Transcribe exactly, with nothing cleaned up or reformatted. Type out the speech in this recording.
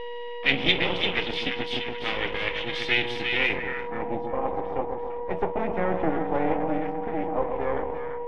And he also has a secret superpower that actually saves the day. It's a fun character to play, and he's pretty out there.